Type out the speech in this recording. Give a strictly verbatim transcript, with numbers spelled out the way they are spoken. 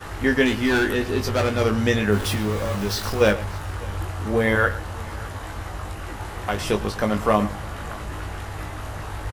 you're going to hear, it, it's about another minute or two of this clip where Ice Shield was coming from.